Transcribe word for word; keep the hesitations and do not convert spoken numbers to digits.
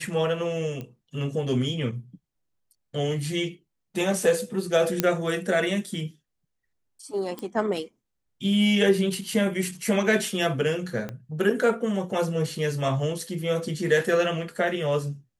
mora num, num condomínio onde tem acesso para os gatos da rua entrarem aqui. Sim, aqui também. E a gente tinha visto, tinha uma gatinha branca, branca com, uma, com as manchinhas marrons que vinham aqui direto e ela era muito carinhosa.